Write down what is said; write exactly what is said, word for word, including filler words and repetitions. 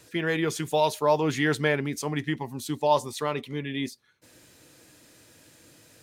Caffeine Radio Sioux Falls for all those years, man, to meet so many people from Sioux Falls and the surrounding communities.